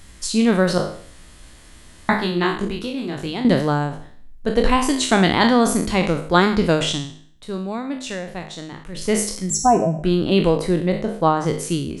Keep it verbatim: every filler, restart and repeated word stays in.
It's universal, marking not the beginning of the end of love, but the passage from an adolescent type of blind devotion to a more mature affection that persists in spite of being able to admit the flaws it sees.